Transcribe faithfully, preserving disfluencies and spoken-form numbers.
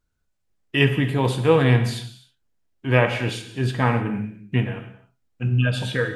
If we kill civilians, that just is kind of an, you know, a necessary